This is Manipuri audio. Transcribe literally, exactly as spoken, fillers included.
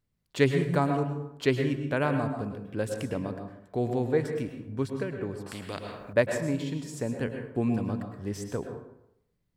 ꯆꯍꯤ ꯀꯥꯡꯂꯨꯞ ꯆꯍꯤ ꯇꯔꯥꯃꯥꯄꯟ ꯄ꯭ꯂꯁꯀꯤꯗꯃꯛ ꯀꯣꯚꯣꯚꯦꯛꯁꯀꯤ ꯕꯨꯁꯇꯔ ꯗꯣꯁ ꯄꯤꯕ ꯚꯦꯛꯁꯤꯅꯦꯁꯟ ꯁꯦꯟꯇꯔ ꯄꯨꯝꯅꯃꯛ ꯂꯤꯁꯠ ꯇꯧ꯫